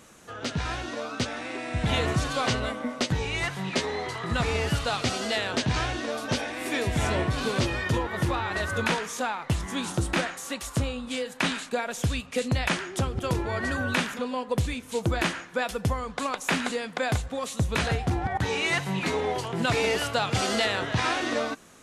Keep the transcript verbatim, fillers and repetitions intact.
Kids struggling. Nothing will stop me now. Feels so good. Glorified as the Most High. Streets respect. sixteen years deep. Got a sweet connect. Turned over a new leaf. No longer beef for rap. Rather burn blunt, see to invest. Forces relate. If you wanna Nothing will stop me now.